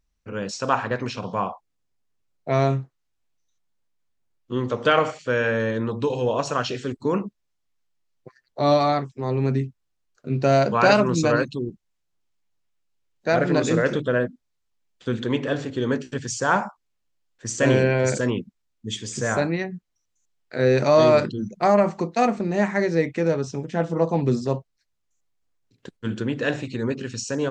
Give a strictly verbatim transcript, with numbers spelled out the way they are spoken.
السبع حاجات مش أربعة. اه. مم، طب تعرف آه، إن الضوء هو أسرع شيء في الكون؟ اه اعرف المعلومة دي. انت وعارف تعرف إن ان ال... سرعته تعرف عارف ان إن الانت سرعته ثلاثمائة ألف كيلومتر في الساعة، في الثانية في آه الثانية مش في في الساعة. الثانية. اه أيوه، آه، اعرف، كنت اعرف ان هي حاجة زي كده بس ما كنتش عارف الرقم بالظبط. ثلاثمائة ألف كيلومتر في الثانية